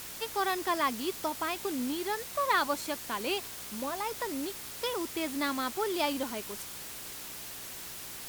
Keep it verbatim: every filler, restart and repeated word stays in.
करणका लागि तपाईँको निरन्तर आवश्यकताले मलाई त निकै उत्तेजनामा पो ल्याइरहेको छ।